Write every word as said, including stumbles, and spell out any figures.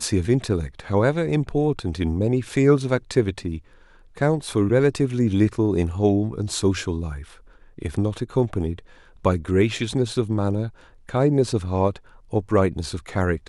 of intellect, however important in many fields of activity, counts for relatively little in home and social life, if not accompanied by graciousness of manner, kindness of heart, or brightness of character.